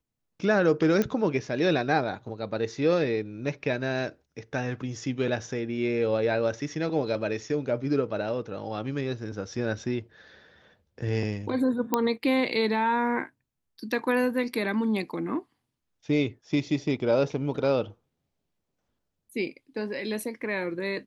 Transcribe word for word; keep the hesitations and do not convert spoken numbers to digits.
Claro, pero es como que salió de la nada, como que apareció, eh, no es que Ana está en el principio de la serie o hay algo así, sino como que apareció un capítulo para otro, o a mí me dio sensación así. Eh, Pues se supone que era, tú te acuerdas del que era muñeco, ¿no? sí, sí, sí, sí, creador es el mismo creador. Sí, entonces él es el creador de,